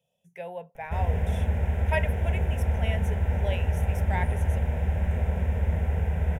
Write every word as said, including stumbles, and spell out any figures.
go about kind of putting these plans in place, these practices in